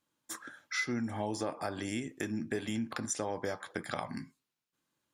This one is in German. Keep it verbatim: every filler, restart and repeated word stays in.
Schönhauser Allee in Berlin-Prenzlauer Berg begraben.